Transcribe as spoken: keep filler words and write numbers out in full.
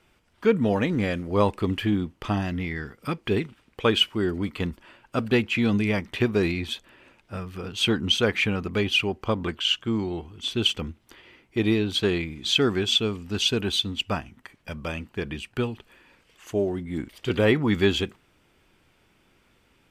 Good morning and welcome to Pioneer Update, a place where we can update you on the activities of a certain section of the Batesville Public School system. It is a service of the Citizens Bank, a bank that is built for you. Today we visit